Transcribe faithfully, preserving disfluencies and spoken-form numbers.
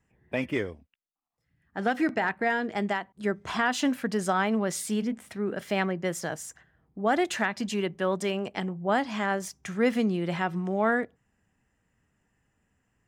Thank you. I love your background and that your passion for design was seeded through a family business. What attracted you to building, and what has driven you to have more